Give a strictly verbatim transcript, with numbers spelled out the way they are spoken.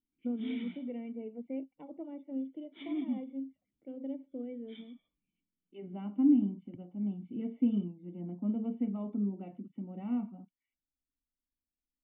problema muito grande. Aí você automaticamente cria coragem para outras coisas, né? Exatamente, exatamente. E assim, Juliana, quando você volta no lugar que você morava,